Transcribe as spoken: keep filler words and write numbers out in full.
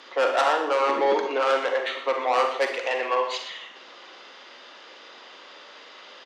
There are normal, non-anthropomorphic animals.